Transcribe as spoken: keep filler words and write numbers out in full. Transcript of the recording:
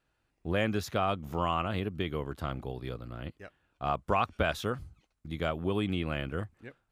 Landeskog Vrana, he had a big overtime goal the other night. Yep. Uh, Brock Besser. You got Willie Nylander. Yep.